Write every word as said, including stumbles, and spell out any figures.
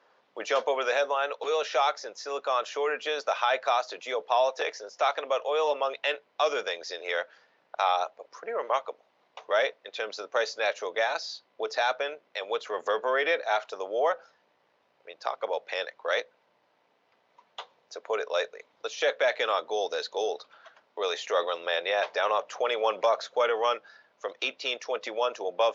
We jump over the headline, oil shocks and silicon shortages, the high cost of geopolitics, and it's talking about oil among other things in here, uh, but pretty remarkable, right, in terms of the price of natural gas, what's happened and what's reverberated after the war. I mean, talk about panic, right, to put it lightly. Let's check back in on gold, as gold really struggling, man. Yeah, down off twenty-one bucks, quite a run from eighteen twenty-one to above